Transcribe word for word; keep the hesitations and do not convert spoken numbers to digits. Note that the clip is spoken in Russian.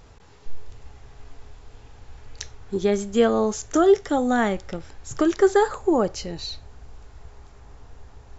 я сделал столько лайков сколько захочешь